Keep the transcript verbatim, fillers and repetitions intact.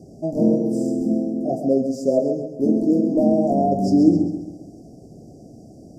F major seven, look at my G.